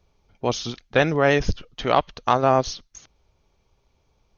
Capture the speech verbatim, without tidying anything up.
was then raised to Abd Allah's